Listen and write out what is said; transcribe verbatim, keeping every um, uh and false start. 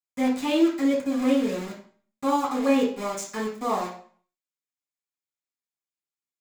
There came a little wailing, far away it was and far.